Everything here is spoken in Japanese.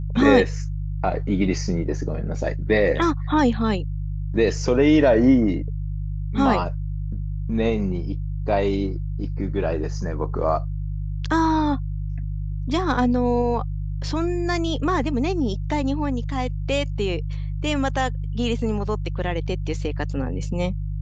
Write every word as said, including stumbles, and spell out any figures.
はい。で、すあ、イギリスにです。ごめんなさい。で、あ、はいはい。で、それ以来、はい。まあ、年にいっかい行くぐらいですね、僕は。ああ、じゃあ、あのーそんなに、まあでも年にいっかい日本に帰ってっていう、で、またイギリスに戻ってこられてっていう生活なんですね。